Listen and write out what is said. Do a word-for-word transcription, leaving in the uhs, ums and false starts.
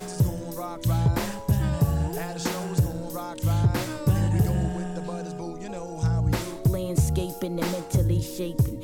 It's gon' rock right. At a show, it's gon' rock right. We go with the butters, boo, you know how we do. Landscaping and mentally shaping.